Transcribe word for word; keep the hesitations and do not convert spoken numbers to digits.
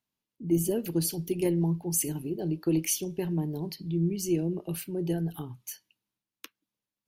Des œuvres sont également conservées dans les collections permanentes du Museum of Modern Art.